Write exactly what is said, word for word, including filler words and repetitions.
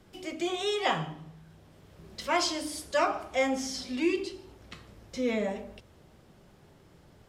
Det er der. Het was je stok en sluit til